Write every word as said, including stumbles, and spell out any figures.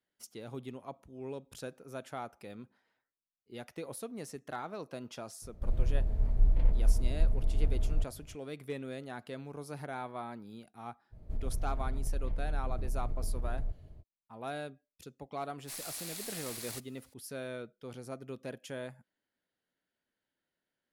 hodinu a půl před začátkem. Jak ty osobně si trávil ten čas, protože jasně, určitě většinu času člověk věnuje nějakému rozehrávání a dostávání se do té nálady zápasové, ale předpokládám, že si asi nevydržel dvě hodiny v kuse to řezat do terče.